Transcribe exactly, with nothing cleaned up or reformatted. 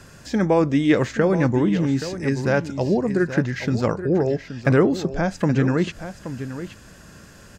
thing about the Australian Aborigines is that a lot of their traditions are oral, and they're also passed from generation.